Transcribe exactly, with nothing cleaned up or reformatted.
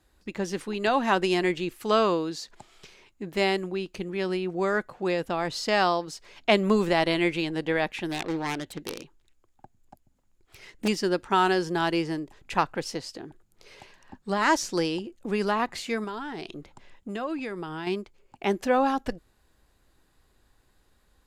Because if we know how the energy flows, then we can really work with ourselves and move that energy in the direction that we want it to be. These are the pranas, nadis, and chakra system. Lastly, relax your mind. Know your mind and throw out the